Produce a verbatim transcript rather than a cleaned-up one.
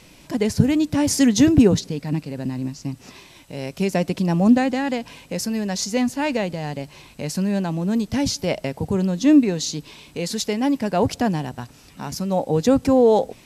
でそれに対する準備をしていかなければなりません。経済的な問題であれ、そのような自然災害であれ、そのようなものに対して心の準備をし、そして何かが起きたならばその状況を